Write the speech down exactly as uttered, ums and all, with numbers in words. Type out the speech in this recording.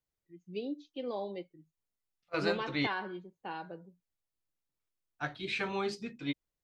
vinte quilômetros Fazendo numa trilha. tarde de sábado. Aqui chamam isso de trilha.